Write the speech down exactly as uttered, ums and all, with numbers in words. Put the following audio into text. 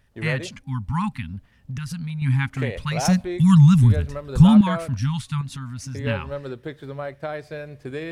etched or broken doesn't mean you have to okay, replace it week, or live with it. Call Mark from Joel Stone Services now. You guys remember the pictures of Mike Tyson? Today